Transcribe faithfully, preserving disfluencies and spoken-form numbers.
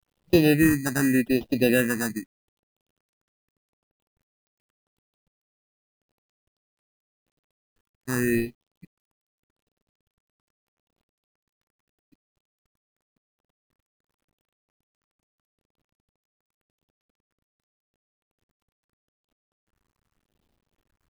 तो वो भी बदल दी थी उसकी जगह जगह दी।